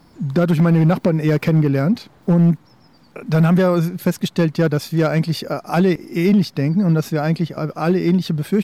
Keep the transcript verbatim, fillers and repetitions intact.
dadurch meine Nachbarn eher kennengelernt. Und dann haben wir festgestellt, ja, dass wir eigentlich alle ähnlich denken und dass wir eigentlich alle ähnliche Befürchtungen